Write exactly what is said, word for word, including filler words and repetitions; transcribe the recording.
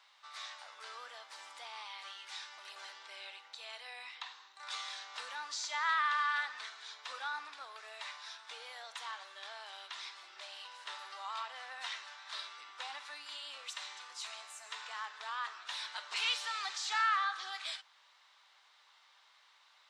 I rode up with Daddy when we went there to get her. Put on the shine, put on the motor, built out of love and made for the water. We ran it for years till the transom got rotten, a piece of my childhood.